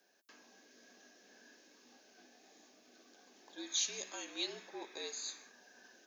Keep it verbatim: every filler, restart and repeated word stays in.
включи аминку с